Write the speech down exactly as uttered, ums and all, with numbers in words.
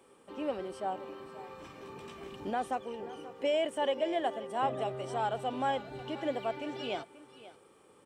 किवें वञे शहर ना सा कोई पैर सारे गले लथन झाग झागते शहर असां मां कितने दफ़ा तिलकियां